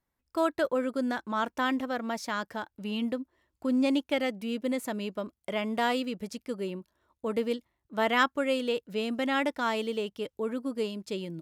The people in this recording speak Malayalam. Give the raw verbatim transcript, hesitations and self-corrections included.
തെക്കോട്ട് ഒഴുകുന്ന മാർത്താണ്ഡവർമ്മ ശാഖ വീണ്ടും കുഞ്ഞനിക്കര ദ്വീപിന് സമീപം രണ്ടായി വിഭജിക്കുകയും ഒടുവിൽ വരാപ്പുഴയിലെ വേമ്പനാട് കായലിലേക്ക് ഒഴുകുകയും ചെയ്യുന്നു.